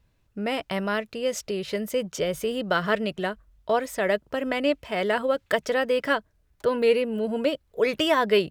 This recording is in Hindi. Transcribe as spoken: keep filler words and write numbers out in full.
मैं M. Are. T. S. Station से जैसे ही बाहर निकला और सड़क पर मैंने फैला हुआ कचरा देखा तो मेरे मुँह में उल्टी आ गई।